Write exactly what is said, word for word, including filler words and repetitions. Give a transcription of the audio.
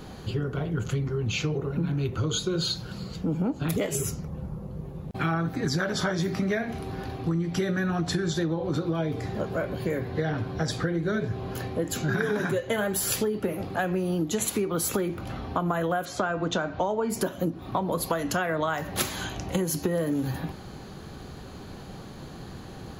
Hear about your finger and shoulder, and I may post this. Mm-hmm. Thank yes. you. Uh, is that as high as you can get? When you came in on Tuesday, what was it like? Right here. Yeah, that's pretty good. It's really good. And I'm sleeping. I mean, just to be able to sleep on my left side, which I've always done almost my entire life, has been